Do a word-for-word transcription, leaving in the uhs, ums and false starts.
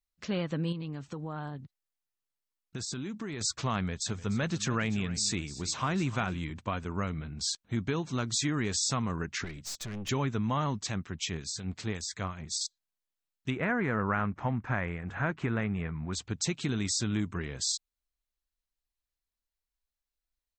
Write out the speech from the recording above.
Clear the meaning of the word. The salubrious climate of the Mediterranean Sea was highly valued by the Romans, who built luxurious summer retreats to enjoy the mild temperatures and clear skies. The area around Pompeii and Herculaneum was particularly salubrious.